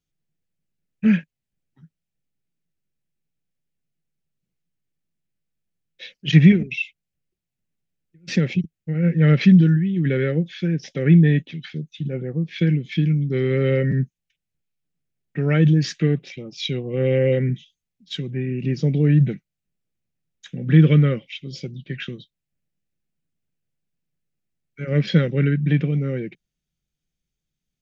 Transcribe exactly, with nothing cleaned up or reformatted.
J'ai vu euh, aussi un film, ouais, il y a un film de lui où il avait refait, c'est un remake, en fait, il avait refait le film de, euh, de Ridley Scott là, sur, euh, sur des, les androïdes, en Blade Runner, je sais pas si ça dit quelque chose. Il a refait un vrai Blade Runner il y a